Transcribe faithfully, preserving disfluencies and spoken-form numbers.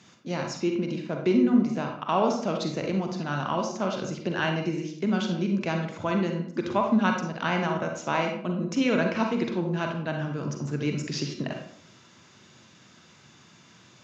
Ja, es fehlt mir die Verbindung, dieser Austausch, dieser emotionale Austausch. Also ich bin eine, die sich immer schon liebend gern mit Freundinnen getroffen hat, mit einer oder zwei und einen Tee oder einen Kaffee getrunken hat und dann haben wir uns unsere Lebensgeschichten